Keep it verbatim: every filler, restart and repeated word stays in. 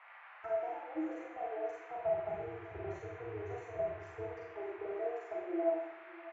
Normalment és un període per tenir informació curiosa sobre qüestions de folklore escandinau.